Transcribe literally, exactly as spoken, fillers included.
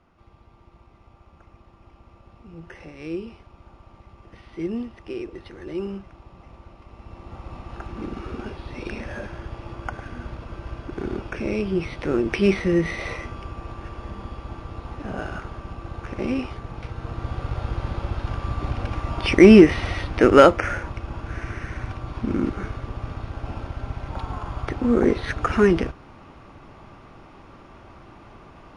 Okay, the Sims game is running. Let's see here. Okay, he's still in pieces. Uh, okay. Tree is still up. Hmm. Door is kind of